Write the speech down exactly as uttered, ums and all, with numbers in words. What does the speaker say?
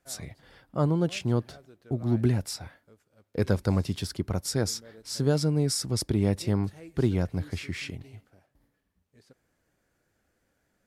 оно начнет углубляться. Это автоматический процесс, связанный с восприятием приятных ощущений.